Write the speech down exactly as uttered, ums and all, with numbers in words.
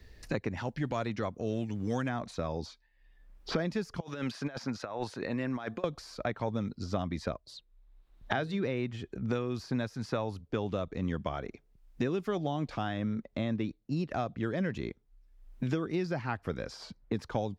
that can help your body drop old, worn out cells. Scientists call them senescent cells, and in my books, I call them zombie cells. As you age, those senescent cells build up in your body. They live for a long time, and they eat up your energy. There is a hack for this. It's called